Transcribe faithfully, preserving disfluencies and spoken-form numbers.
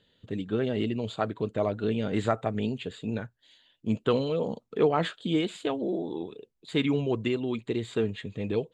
ele ganha, ele não sabe quanto ela ganha exatamente, assim, né? Então eu, eu acho que esse é o, seria um modelo interessante, entendeu?